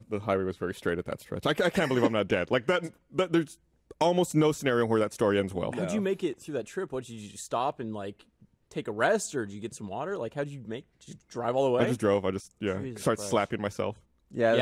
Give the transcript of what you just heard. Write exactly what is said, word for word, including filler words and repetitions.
the highway was very straight at that stretch. I, I can't believe I'm not dead. Like that, that. There's almost no scenario where that story ends well. How'd no. you make it through that trip? What, did you just stop and like take a rest, or did you get some water? Like, how'd you make? Did you drive all the way? I just drove. I just yeah, Jesus started Christ. slapping myself. Yeah.